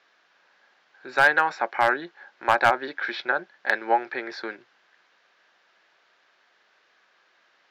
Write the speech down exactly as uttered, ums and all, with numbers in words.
Zainal Sapari, Madhavi Krishnan, and Wong Peng Soon.